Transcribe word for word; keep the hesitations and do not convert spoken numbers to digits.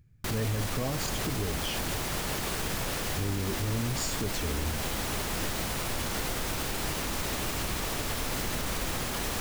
They had crossed the bridge. They were in Switzerland.